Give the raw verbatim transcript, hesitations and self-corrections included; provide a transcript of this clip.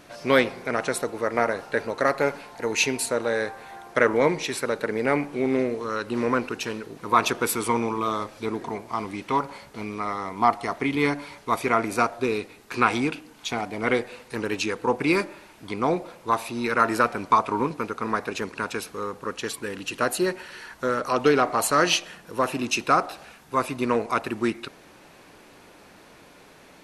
Noi, în această guvernare tehnocrată, reușim să le preluăm și să le terminăm, unul din momentul ce va începe sezonul de lucru anul viitor, în martie-aprilie, va fi realizat de C N A I R, C A D N R, în regie proprie, din nou, va fi realizat în patru luni, pentru că nu mai trecem prin acest proces de licitație. Al doilea pasaj va fi licitat, va fi din nou atribuit